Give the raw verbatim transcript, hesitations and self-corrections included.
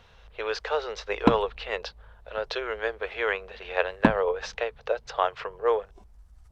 He was cousin to the Earl of Kent, and I do remember hearing that he had a narrow escape at that time from ruin.